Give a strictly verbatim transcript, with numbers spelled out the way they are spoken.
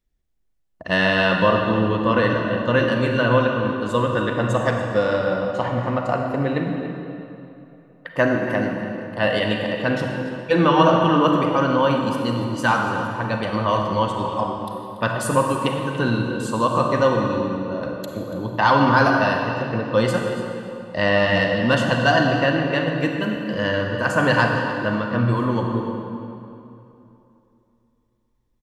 آه برضو طارق الأمير، طارق الأمير ده هو اللي كان الضابط اللي كان صاحب آه صاحب محمد سعد في فيلم الليمبي. كان كان كان- يعني كان كان شخص في الفيلم هو طول الوقت بيحاول ان هو يسنده ويساعده لو في حاجه بيعملها غلط ان هو يصلحها له. فتحس برضو في حته الصداقه كده وال- والتعاون معاه، لا حته كانت كويسه. آه المشهد بقى اللي كان جامد جدا آه بتاع سامي العدل لما كان بيقول له مبروك.